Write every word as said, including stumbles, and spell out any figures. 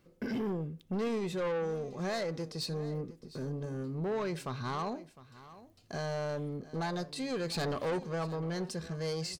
nu zo, hè, dit is een, een, een mooi verhaal. Um, maar natuurlijk zijn er ook wel momenten geweest